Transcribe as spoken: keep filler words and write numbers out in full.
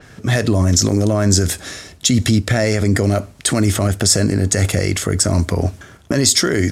headlines along the lines of G P pay having gone up twenty-five percent in a decade, for example. And it's true.